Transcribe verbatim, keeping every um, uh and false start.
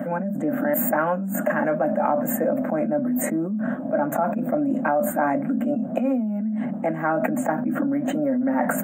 One is different. Sounds kind of like the opposite of point number two, but I'm talking from the outside looking in and how it can stop you from reaching your max